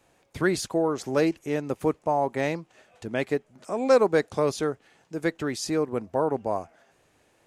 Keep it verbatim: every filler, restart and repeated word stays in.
Three scores late in the football game to make it a little bit closer. The victory sealed when Bartlebaugh